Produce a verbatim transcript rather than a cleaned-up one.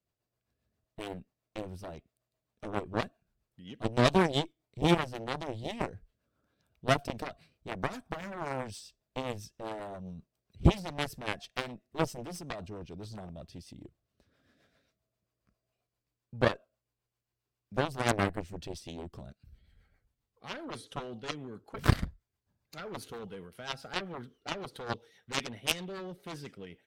And it was like, oh, wait, what? Yep. Another year? He has another year left in college. Yeah, Brock Bowers is, um, he's a mismatch. And listen, this is about Georgia. This is not about T C U. But those linebackers for T C U, Clint. I was told they were quick. I was told they were fast. I was I was told they can handle physically